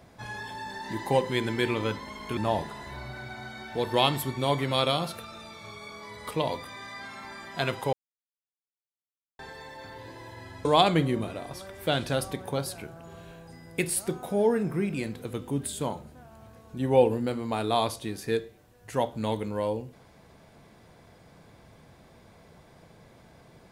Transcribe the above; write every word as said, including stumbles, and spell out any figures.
You caught me in the middle of a nog. What rhymes with nog, you might ask? Clog. And of course, rhyming, you might ask. Fantastic question. It's the core ingredient of a good song. You all remember my last year's hit, Drop Nog and Roll?